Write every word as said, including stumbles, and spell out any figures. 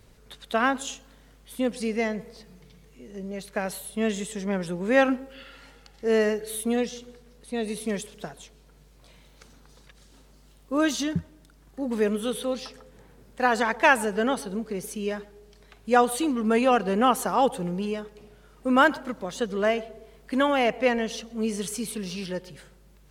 Deputados, senhor Presidente, neste caso, senhores e senhores membros do Governo, senhores, senhoras e senhores deputados. Hoje, o Governo dos Açores traz à casa da nossa democracia e ao símbolo maior da nossa autonomia uma anteproposta de lei que não é apenas um exercício legislativo.